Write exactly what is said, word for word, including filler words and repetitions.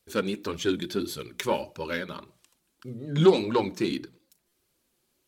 för nitton till tjugo tusen kvar på arenan. Lång, lång tid.